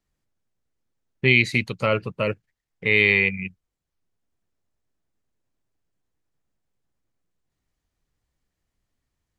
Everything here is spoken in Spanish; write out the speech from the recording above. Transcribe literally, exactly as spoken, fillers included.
Sí, sí, total, total. Eh,